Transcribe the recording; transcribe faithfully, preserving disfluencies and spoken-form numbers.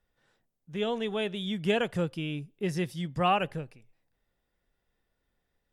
the only way that you get a cookie is if you brought a cookie.